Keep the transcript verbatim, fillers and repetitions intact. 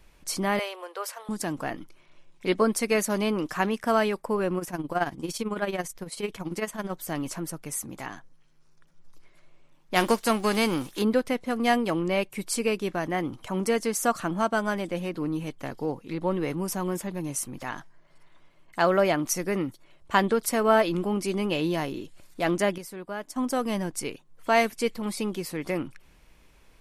진하 레이몬도 상무장관, 일본 측에서는 가미카와 요코 외무상과 니시무라 야스토시 경제산업상이 참석했습니다. 양국 정부는 인도태평양 영내 규칙에 기반한 경제질서 강화 방안에 대해 논의했다고 일본 외무성은 설명했습니다. 아울러 양측은 반도체와 인공지능 에이아이, 양자기술과 청정에너지, 파이브지 통신기술 등